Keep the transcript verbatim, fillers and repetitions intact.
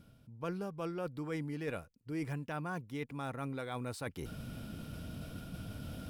बल्ल बल्ल दुवै मिलेर दुई घन्टामा गेटमा रङ लगाउन सके।